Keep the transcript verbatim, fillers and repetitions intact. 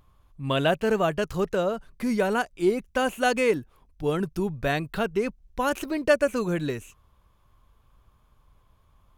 मला तर वाटत होतं की याला एक तास लागेल, पण तू बँक खाते पाच मिनिटांतच उघडलेस.